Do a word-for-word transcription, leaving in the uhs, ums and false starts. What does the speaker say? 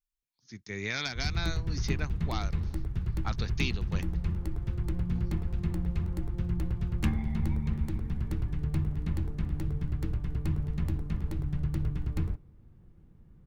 Si te diera la gana, hicieras un cuadro a tu estilo, pues.